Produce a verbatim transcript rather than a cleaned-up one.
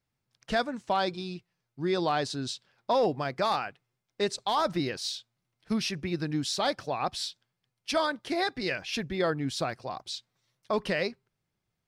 Kevin Feige realizes, oh my God, it's obvious who should be the new Cyclops. John Campea should be our new Cyclops. Okay,